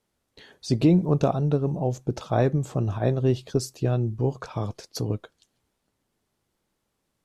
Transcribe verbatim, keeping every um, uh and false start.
Sie ging unter anderem auf Betreiben von Heinrich Christian Burckhardt zurück.